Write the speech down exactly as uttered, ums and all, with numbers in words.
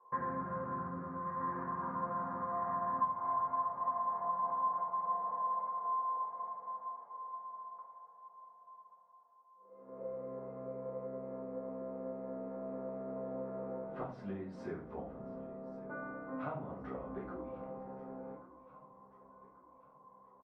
فصل سوم، همان را بگویید.